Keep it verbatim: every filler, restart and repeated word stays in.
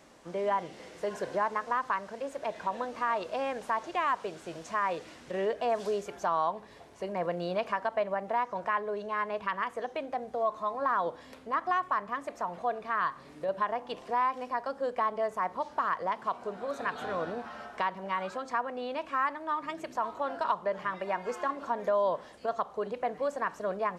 เดือนซึ่งสุดยอดนักล่าฝันคนที่สิบเอ็ดของเมืองไทยเอมสาธิดาปิ่นสินชัยหรือเอม วี สิบสองซึ่งในวันนี้นะคะก็เป็นวันแรกของการลุยงานในฐานะศิลปินเต็มตัวของเหล่านักล่าฝันทั้งสิบสองคนค่ะโดยภารกิจแรกนะคะก็คือการเดินสายพบปะและขอบคุณผู้สนับสนุนการทำงานในช่วงเช้าวันนี้นะคะน้องๆทั้งสิบสองคนก็ออกเดินทางไปยัง Wisdom Condo เพื่อขอบคุณที่เป็นผู้สนับสนุนอย่าง